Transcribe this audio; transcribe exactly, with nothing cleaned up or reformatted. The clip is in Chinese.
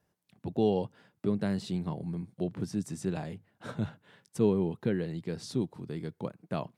不过不用担心，我们我不是只是来呵呵作为我个人一个诉苦的一个管道，